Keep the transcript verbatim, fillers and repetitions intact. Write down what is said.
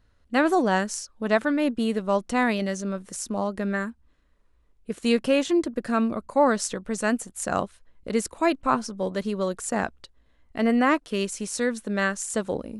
Nevertheless, whatever may be the Voltairianism of the small gamin, if the occasion to become a chorister presents itself, it is quite possible that he will accept, and in that case he serves the Mass civilly.